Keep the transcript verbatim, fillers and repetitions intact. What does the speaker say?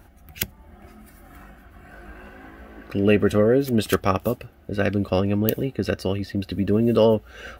Gleyber Torres, Mister Pop-Up, as I've been calling him lately, because that's all he seems to be doing. It all,